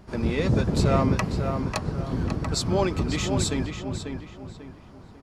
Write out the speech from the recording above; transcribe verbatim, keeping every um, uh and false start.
in the air, but um, it, um, this morning conditions seem